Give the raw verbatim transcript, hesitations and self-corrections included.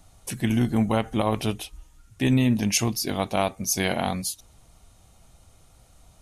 Die Lüge im Web lautet: Wir nehmen den Schutz Ihrer Daten sehr ernst.